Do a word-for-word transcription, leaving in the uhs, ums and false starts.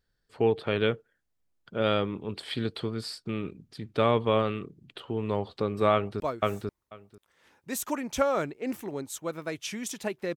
Vorurteile. Ähm, und viele Touristen, die da waren, tun auch dann sagen, dass, sagen, Both. dass This could in turn influence whether they choose to take their